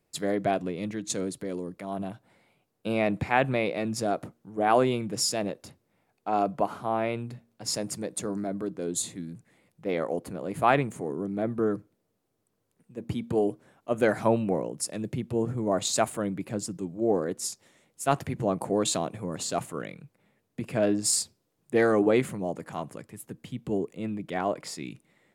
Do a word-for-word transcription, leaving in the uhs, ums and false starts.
is very badly injured, so is Bail Organa. And Padme ends up rallying the Senate uh, behind a sentiment to remember those who they are ultimately fighting for. Remember the people of their homeworlds and the people who are suffering because of the war. It's it's not the people on Coruscant who are suffering because they're away from all the conflict. It's the people in the galaxy